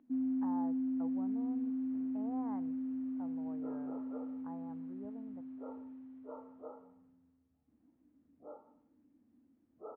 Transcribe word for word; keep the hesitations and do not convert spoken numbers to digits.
As a woman and a lawyer, I am reeling the